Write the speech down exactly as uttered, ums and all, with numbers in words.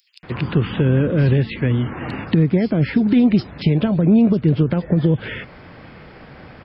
都是呃来学习，对该当修订的前章把人不定做到工作。